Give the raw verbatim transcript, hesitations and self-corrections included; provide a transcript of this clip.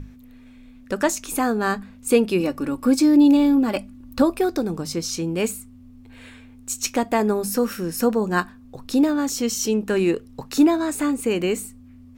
渡嘉敷さんはせんきゅうひゃくろくじゅうにねん生まれ、東京都のご出身です。父方の祖父祖母が沖縄出身という沖縄三世です。